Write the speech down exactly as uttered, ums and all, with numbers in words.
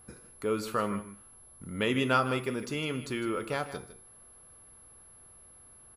goes from maybe not making the team to a captain.